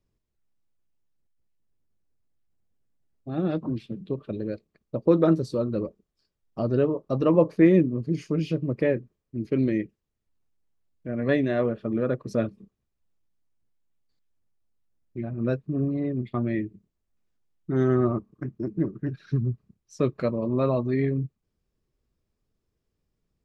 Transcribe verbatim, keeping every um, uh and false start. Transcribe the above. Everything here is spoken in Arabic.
انا يا ابني مش دكتور، خلي بالك. طب خد بقى انت السؤال ده بقى. اضرب اضربك فين مفيش في وشك مكان، من فيلم ايه؟ يعني باينه قوي، خلي بالك، وسهل. جعلتني محامية. آه. سكر والله العظيم.